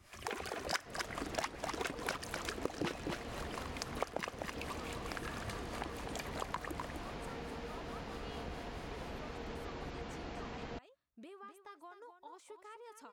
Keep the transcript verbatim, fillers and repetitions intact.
बेवास्ता गर्नु अस्वीकार्य छ।